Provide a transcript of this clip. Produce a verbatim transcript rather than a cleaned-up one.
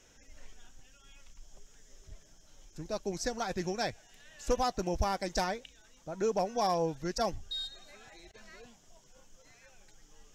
Chúng ta cùng xem lại tình huống này. Xuất phát từ một pha cánh trái và đưa bóng vào phía trong.